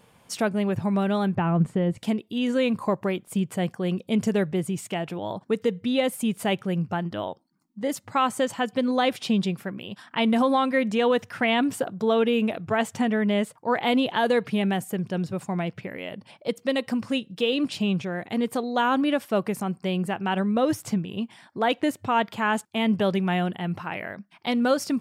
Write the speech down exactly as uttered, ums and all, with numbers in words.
struggling with hormonal imbalances can easily incorporate seed cycling into their busy schedule with the B S Seed Cycling Bundle. This process has been life-changing for me. I no longer deal with cramps, bloating, breast tenderness, or any other P M S symptoms before my period. It's been a complete game changer, and it's allowed me to focus on things that matter most to me, like this podcast and building my own empire. And most importantly,